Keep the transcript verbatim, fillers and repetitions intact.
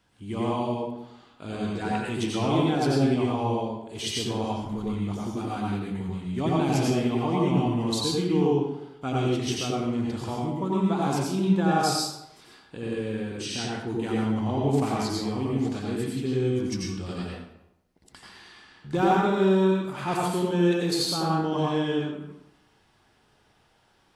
یا در اجرای نظریه ها اشتباه کنیم و خوب عمل نکنیم، یا نظریه های نامناسبی رو برای کشورمون انتخاب کنیم و از این دست شک و گمان ها و فرضیه های مختلفی که وجود داره. در هفتم اسفند ماه